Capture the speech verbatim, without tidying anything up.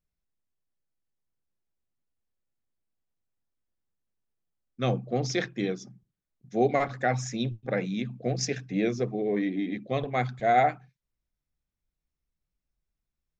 Não, com certeza. Vou marcar sim para ir, com certeza. Vou, e, e quando marcar,